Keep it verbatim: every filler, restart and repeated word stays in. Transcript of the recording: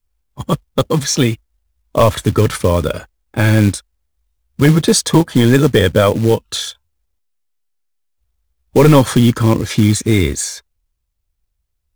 obviously after The Godfather, and we were just talking a little bit about what what an offer you can't refuse is.